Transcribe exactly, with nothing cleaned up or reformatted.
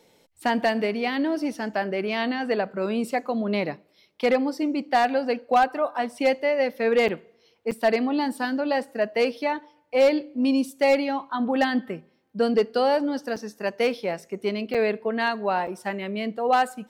Santanderianos y santanderianas de la provincia comunera, queremos invitarlos del cuatro al siete de febrero. Estaremos lanzando la estrategia El Ministerio Ambulante, donde todas nuestras estrategias que tienen que ver con agua y saneamiento básico